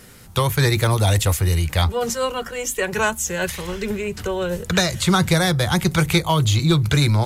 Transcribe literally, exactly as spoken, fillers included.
Federica Nodale. Ciao Federica. Buongiorno Cristian, grazie ecco, l'invito. E... Beh, ci mancherebbe, anche perché oggi io imprimo